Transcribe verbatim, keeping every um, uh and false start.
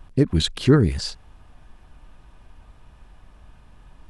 It was curious.